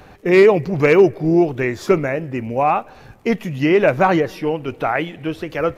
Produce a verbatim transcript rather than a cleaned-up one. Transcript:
Et on pouvait, au cours des semaines, des mois, étudier la variation de taille de ces calottes.